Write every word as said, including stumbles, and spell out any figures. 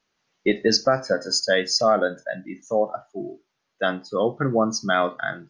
It is better to stay silent and be thought a fool, than to open one's mouth and